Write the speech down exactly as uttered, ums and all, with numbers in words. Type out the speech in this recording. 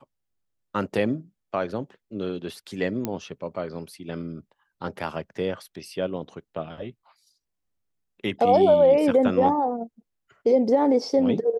un thème, par exemple, de, de ce qu'il aime. Je ne sais pas, par exemple, s'il aime un caractère spécial ou un truc pareil. Et Ah ouais, ouais, puis, ouais, il aime certainement, bien, euh, il aime bien les films oui. de,